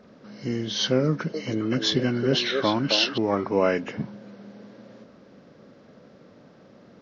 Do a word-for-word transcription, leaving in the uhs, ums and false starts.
He served in Mexican restaurants worldwide.